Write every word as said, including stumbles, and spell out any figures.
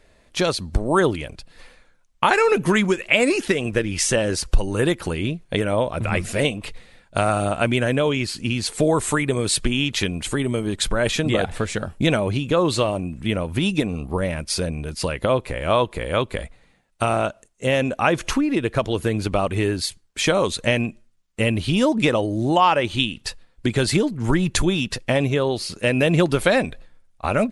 Just brilliant. I don't agree with anything that he says politically, you know, mm-hmm. I, I think. Uh, I mean, I know he's he's for freedom of speech and freedom of expression. Yeah, but, for sure. You know, he goes on, you know, vegan rants and it's like, okay, okay, okay. Uh, and I've tweeted a couple of things about his shows and and he'll get a lot of heat because he'll retweet and he'll and then he'll defend. I don't